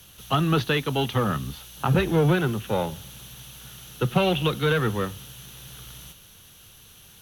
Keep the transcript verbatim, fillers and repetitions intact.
Unmistakable terms. I think we'll win in the fall. The polls look good everywhere.